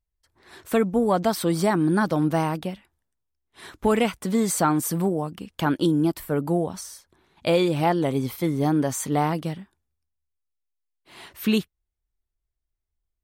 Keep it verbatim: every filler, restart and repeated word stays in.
för båda så jämna de väger. På rättvisans våg kan inget förgås, ej heller i fiendes läger. Flick